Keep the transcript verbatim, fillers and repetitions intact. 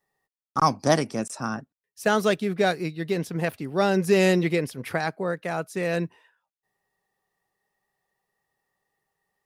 I'll bet it gets hot. Sounds like you've got you're getting some hefty runs in, you're getting some track workouts in.